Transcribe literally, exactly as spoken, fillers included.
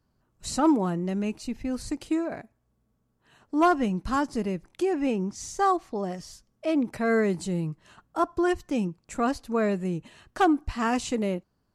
Someone that makes you feel secure. Loving, positive, giving, selfless, encouraging, uplifting, trustworthy, compassionate,